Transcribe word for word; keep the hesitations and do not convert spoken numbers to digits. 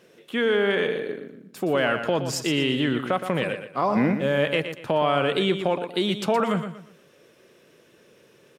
Två AirPods i julklapp från er. Ja. Mm. Ett par i tolv